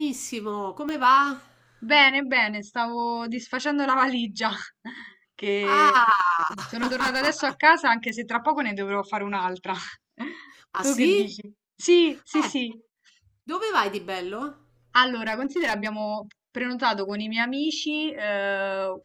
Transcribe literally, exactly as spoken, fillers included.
Benissimo, come va? Bene, bene, stavo disfacendo la valigia, che Ah, sono tornata adesso a casa, anche se tra poco ne dovrò fare un'altra. ah Tu che sì? dici? Sì, sì, Eh, sì. dove vai di bello? Allora, considera, abbiamo prenotato con i miei amici eh,